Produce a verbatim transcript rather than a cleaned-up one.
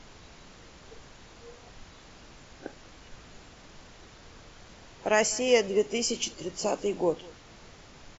Россия, две тысячи тридцатый год.